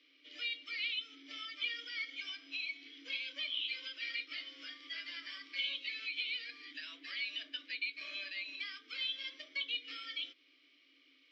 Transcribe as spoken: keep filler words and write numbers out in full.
Now bring us some figgy pudding. Now bring us some figgy pudding.